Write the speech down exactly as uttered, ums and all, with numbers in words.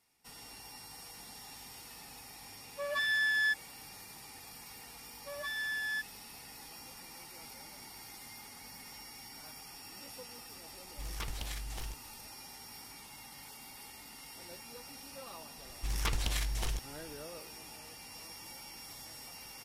哎，别了。